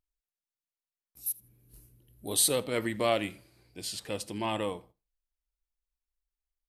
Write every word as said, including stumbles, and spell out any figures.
What's up, everybody? This is Customato.